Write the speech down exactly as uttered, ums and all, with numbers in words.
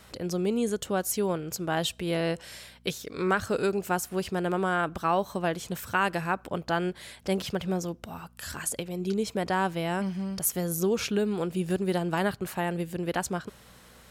In so Mini-Situationen, zum Beispiel, ich mache irgendwas, wo ich meine Mama brauche, weil ich eine Frage habe und dann denke ich manchmal so, boah, krass, ey, wenn die nicht mehr da wäre, mhm. das wäre so schlimm und wie würden wir dann Weihnachten feiern, wie würden wir das machen?